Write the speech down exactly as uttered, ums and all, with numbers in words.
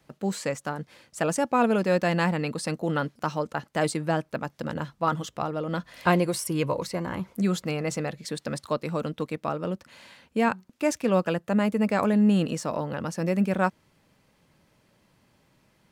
pusseistaan sellaisia palveluita, joita ei nähdä niin kuin sen kunnan taholta täysin välttämättömänä vanhuspalveluna. Ai niin kuin siivous ja näin. Just niin, esimerkiksi just tämmöiset kotihoidon tukipalvelut. Ja keskiluokalle tämä ei tietenkään ole niin iso ongelma. Se on tietenkin ra-